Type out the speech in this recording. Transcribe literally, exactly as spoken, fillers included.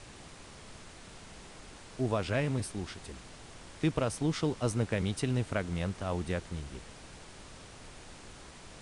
Уважаемый слушатель, ты прослушал ознакомительный фрагмент аудиокниги.